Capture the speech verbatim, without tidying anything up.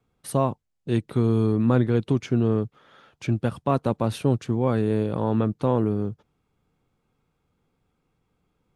ça et que malgré tout, tu ne, tu ne perds pas ta passion, tu vois, et en même temps, le,